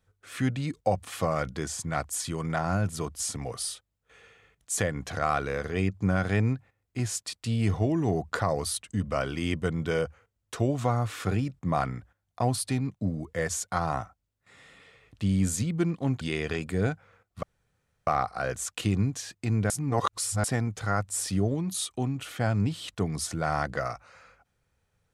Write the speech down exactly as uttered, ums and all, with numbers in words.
für die Opfer des Nationalsozialismus. Zentrale Rednerin ist die Holocaust-Überlebende Tova Friedman aus den U S A. Die siebenundjährige war als Kind in das Konzentrations- und Vernichtungslager